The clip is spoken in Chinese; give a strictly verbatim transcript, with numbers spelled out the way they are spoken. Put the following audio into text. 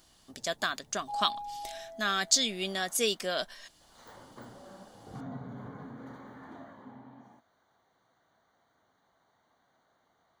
比较大的状况。那至于呢这个